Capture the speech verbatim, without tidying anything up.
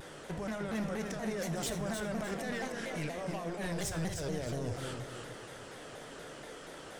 se puede hablar en paritaria, no se puede hablar en paritaria, y la vamos a hablar en esa mesa ya, ¿no?